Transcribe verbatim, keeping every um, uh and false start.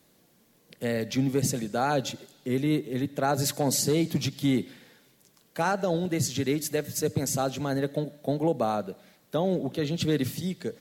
é, de universalidade, ele, ele traz esse conceito de que cada um desses direitos deve ser pensado de maneira conglobada. Então, o que a gente verifica